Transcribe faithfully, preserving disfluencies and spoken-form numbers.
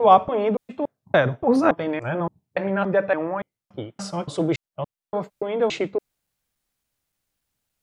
apo indo zero. Por zero tem, né? Não terminando de até um aqui. Substituição eu fui indo, eu